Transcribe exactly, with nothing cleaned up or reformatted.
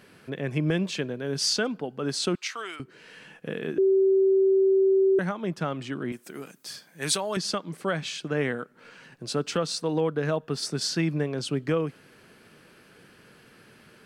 And, and he mentioned it, and it's simple, but it's so true. Uh, how many times you read through it, there's always something fresh there. And so I trust the Lord to help us this evening as we go.